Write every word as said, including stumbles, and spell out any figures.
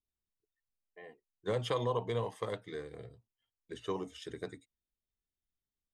لا، ان شاء الله ربنا يوفقك ل- للشغل في الشركات الكبيرة.